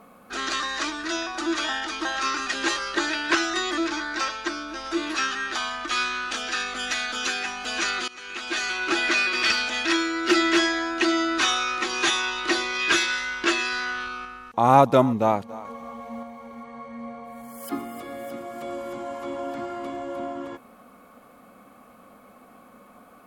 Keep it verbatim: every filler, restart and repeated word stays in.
Adamlar.